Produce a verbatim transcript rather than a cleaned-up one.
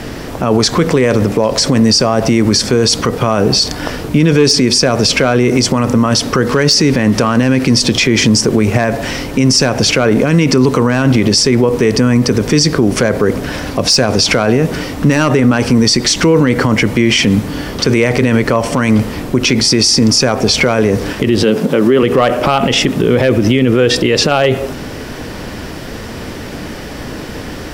Uh, was quickly out of the blocks when this idea was first proposed. University of South Australia is one of the most progressive and dynamic institutions that we have in South Australia. You only need to look around you to see what they're doing to the physical fabric of South Australia. Now they're making this extraordinary contribution to the academic offering which exists in South Australia. It is a, a really great partnership that we have with University S A.